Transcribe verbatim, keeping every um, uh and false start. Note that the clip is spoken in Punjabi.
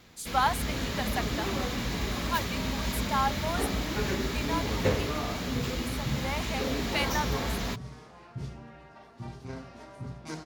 ਵਿਸ਼ਵਾਸ ਨਹੀਂ ਕਰ ਸਕਦਾ ਤੁਹਾਡੇ ਕੋਲ ਸਟਾਰ ਵਾਰਸ ਬਿਨਾਂ ਤੋਂ ਇੱਕ ਸੰਗ੍ਰਹਿ ਹੈ ਪਹਿਲਾ ਦੋਸਤ।